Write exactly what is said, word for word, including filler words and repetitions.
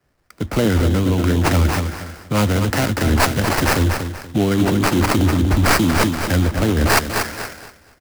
The players are no longer intelligent. Rather, the character is, that is to say, more able to see and the players.